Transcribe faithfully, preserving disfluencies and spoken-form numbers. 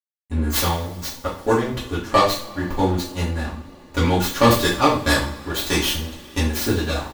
in the zones according to the trust reposed in them. The most trusted of them were stationed in the citadel.